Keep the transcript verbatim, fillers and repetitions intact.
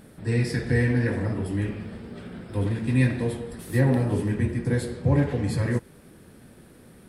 D S P M diagonal dos mil, dos mil quinientos diagonal dos mil veintitrés por el comisario